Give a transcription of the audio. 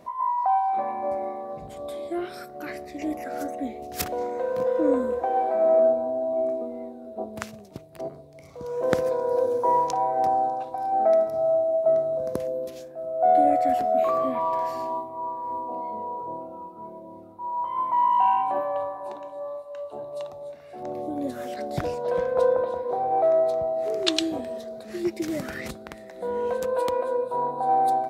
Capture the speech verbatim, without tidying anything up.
Яах гарч ирээд байгаа би. Тэгээд албагүй.